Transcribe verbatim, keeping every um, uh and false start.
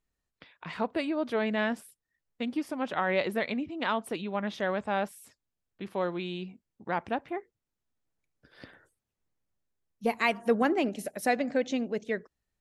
I hope that you will join us. Thank you so much, Aria. Is there anything else that you want to share with us before we wrap it up here? Yeah, I, the one thing, because so I've been coaching with your